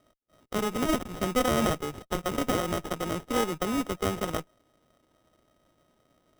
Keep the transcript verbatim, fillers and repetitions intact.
Para que no nos presentara debates, el Secretario de nuestra Comisión de Detenimiento fue intervenido.